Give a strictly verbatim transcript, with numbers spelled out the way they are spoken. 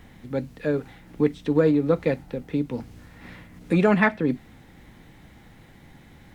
but uh, which the way you look at uh, people. You don't have to. Re-